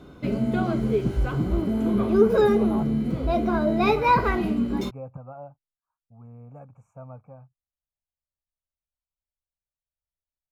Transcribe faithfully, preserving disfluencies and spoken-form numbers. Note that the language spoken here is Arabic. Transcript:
جاتا بقى ولعبة السمكة